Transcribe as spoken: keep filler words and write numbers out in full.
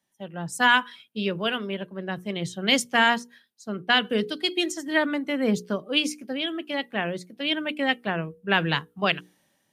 hacerlo asá. Y yo, bueno, mis recomendaciones son estas, son tal, pero ¿tú qué piensas realmente de esto? Oye, es que todavía no me queda claro, es que todavía no me queda claro, bla, bla. Bueno,